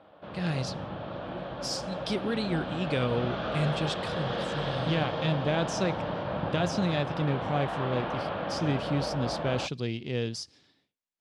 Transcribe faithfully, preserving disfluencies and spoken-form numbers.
Guys, get rid of your ego and just come clean. Yeah, and that's like, that's something I think can apply for like the city of Houston especially is